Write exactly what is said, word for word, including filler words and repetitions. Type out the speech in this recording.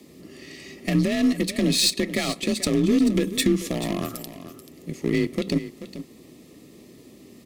And then it's going to stick out just a little bit too far. If we put the